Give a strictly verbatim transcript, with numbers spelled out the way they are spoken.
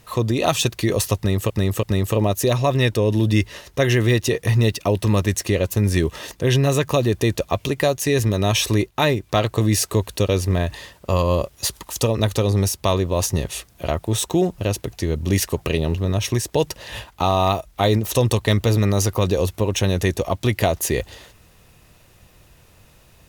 chody a všetky ostatné informácie a hlavne je to od ľudí, takže viete hneď automaticky recenziu. Takže na základe tejto aplikácie sme našli aj parkovisko, ktoré sme, na ktorom sme spali vlastne v Rakúsku, respektíve blízko pri ňom sme našli spot a aj v tomto kempe sme na základe odporúčania tejto aplikácie